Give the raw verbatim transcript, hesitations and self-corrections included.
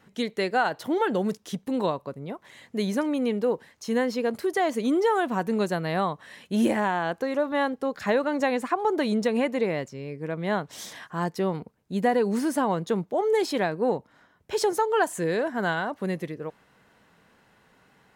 느낄 때가 정말 너무 기쁜 것 같거든요. 근데 이성민 님도 지난 시간 투자해서 인정을 받은 거잖아요. 이야, 또 이러면 또 가요광장에서 한 번 더 인정해드려야지. 그러면, 아, 좀, 이달의 우수사원 좀 뽐내시라고 패션 선글라스 하나 보내드리도록